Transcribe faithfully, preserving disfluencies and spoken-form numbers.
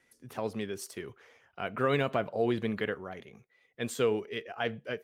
tells me this too. Uh, growing up, I've always been good at writing. And so it, I, I